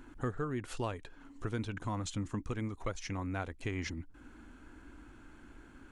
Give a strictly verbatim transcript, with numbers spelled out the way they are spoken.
Her hurried flight prevented Coniston from putting the question on that occasion.